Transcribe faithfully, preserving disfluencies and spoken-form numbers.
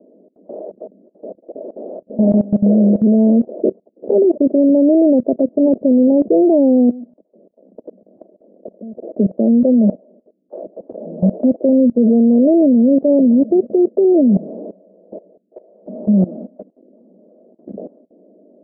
もう、しっかり自分の耳の形が手になじんで、自分でも、本当に自分の耳の色を混ぜていくのよ。うん。